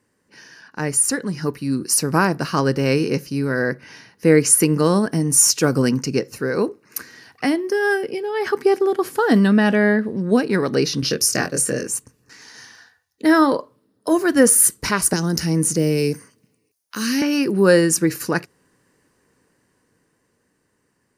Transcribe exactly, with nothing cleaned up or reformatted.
I certainly hope you survive the holiday if you are very single and struggling to get through. And, uh, you know, I hope you had a little fun no matter what your relationship status is. Now, over this past Valentine's Day, I was reflecting